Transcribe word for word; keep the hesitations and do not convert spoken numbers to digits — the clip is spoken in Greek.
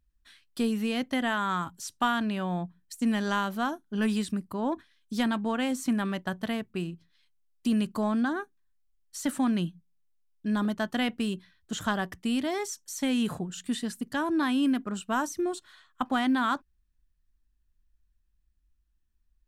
και ιδιαίτερα σπάνιο στην Ελλάδα, λογισμικό, για να μπορέσει να μετατρέπει την εικόνα σε φωνή. Να μετατρέπει τους χαρακτήρες σε ήχους και ουσιαστικά να είναι προσβάσιμος από ένα άτομο.